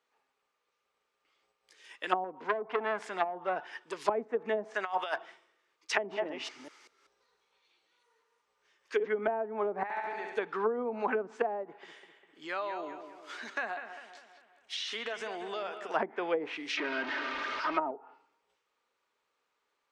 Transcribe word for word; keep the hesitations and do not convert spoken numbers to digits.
And all the brokenness and all the divisiveness and all the tension. Could you imagine what would have happened if the groom would have said, yo, she doesn't look like the way she should. I'm out.